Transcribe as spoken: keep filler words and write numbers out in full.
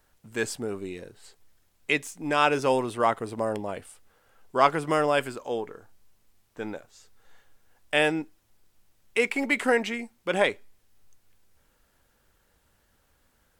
this movie is. It's not as old as Rocko's Modern Life. Rocko's Modern Life is older than this. And it can be cringy, but hey.